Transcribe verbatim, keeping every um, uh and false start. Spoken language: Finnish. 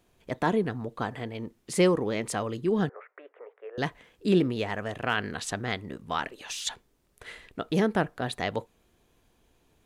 ja tarinan mukaan hänen seurueensa oli juhannuspiknikillä Ilmijärven rannassa männyn varjossa. No ihan tarkkaan sitä ei voi